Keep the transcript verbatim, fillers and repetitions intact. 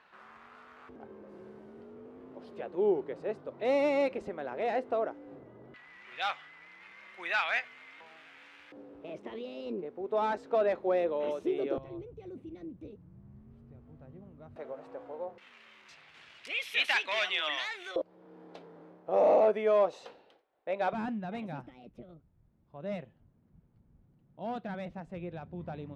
Hostia, tú, ¿qué es esto? ¡Eh, que se me laguea esto ahora! Cuidado, cuidado, ¿eh? Está bien. ¡Qué puto asco de juego, ha sido tío! Totalmente alucinante. Hostia puta, llevo un gafe con este juego. ¡Quita, coño! ¡Oh, Dios! Venga, va, anda, venga. Joder. Otra vez a seguir la puta limusina.